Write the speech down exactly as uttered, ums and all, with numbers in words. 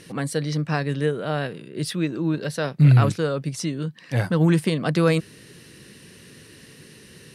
hvor man så ligesom pakkede læder og etuiet ud, og så mm. afslørede objektivet ja. med rullefilm, og det var en